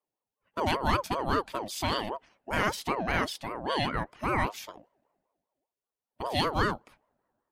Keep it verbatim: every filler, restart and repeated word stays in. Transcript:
They want to walk and say, Master, Master, we are perishing. Give up.